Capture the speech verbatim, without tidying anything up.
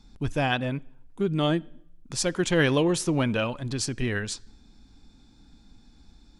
With that and "Good night," the secretary lowers the window and disappears.